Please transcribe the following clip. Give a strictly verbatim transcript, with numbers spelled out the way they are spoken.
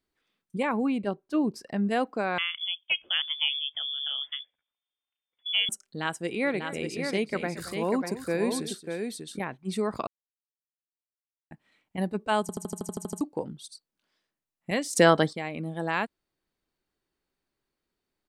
Ja, hoe je dat doet en welke... Laten we eerlijk Laten we wezen, eerlijk zeker bij zeker grote bij keuzes, keuzes. Ja, die zorgen ook. En het bepaalt de toekomst. He, stel dat jij in een relatie